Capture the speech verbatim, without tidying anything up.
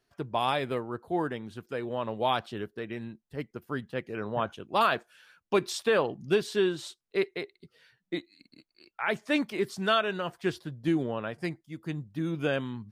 to buy the recordings if they want to watch it, if they didn't take the free ticket and watch it live. But still, this is, it, it, it, I think it's not enough just to do one. I think you can do them